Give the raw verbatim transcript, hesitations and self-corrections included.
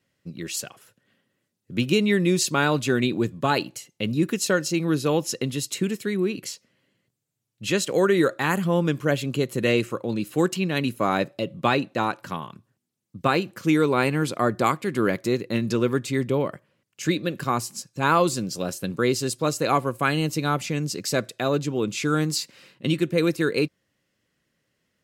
yourself. Begin your new smile journey with Byte, and you could start seeing results in just two to three weeks. Just order your at-home impression kit today for only fourteen ninety-five at byte dot com. Byte clear aligners are doctor-directed and delivered to your door. Treatment costs thousands less than braces, plus they offer financing options, accept eligible insurance, and you could pay with your H